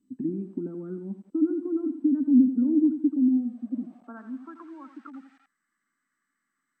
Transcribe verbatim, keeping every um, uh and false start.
película o algo. Solo el color que era como plomo, así como... Para mí fue como así como...